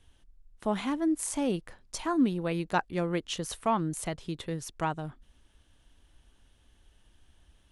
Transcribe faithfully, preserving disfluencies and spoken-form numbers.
"For heaven's sake, tell me where you got your riches from," said he to his brother.